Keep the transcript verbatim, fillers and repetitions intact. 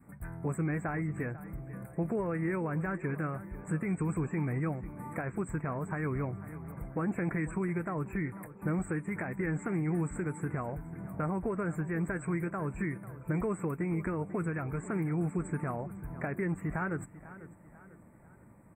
我是没啥意见，不过也有玩家觉得指定主属性没用，改副词条才有用。完全可以出一个道具，能随机改变剩一物四个词条，然后过段时间再出一个道具，能够锁定一个或者两个剩一物副词条，改变其他的。